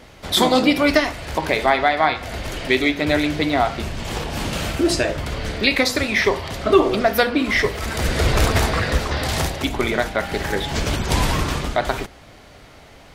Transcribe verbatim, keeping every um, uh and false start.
Sono dietro di te. Ok, vai, vai, vai. Vedo di tenerli impegnati. Dove sei? Lì che striscio. Ma dove? In mezzo al biscio. Piccoli rapper che crescono. Attacchi.